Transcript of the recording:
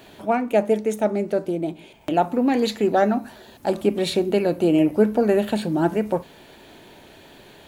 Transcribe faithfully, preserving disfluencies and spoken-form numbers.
Juan, ¿qué hacer testamento tiene? La pluma del escribano, al que presente lo tiene. El cuerpo le deja a su madre. Por...